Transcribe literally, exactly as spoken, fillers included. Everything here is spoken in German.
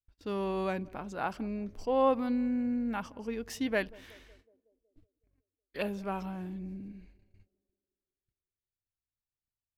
so ein paar Sachen proben nach Orioxie, weil es war ein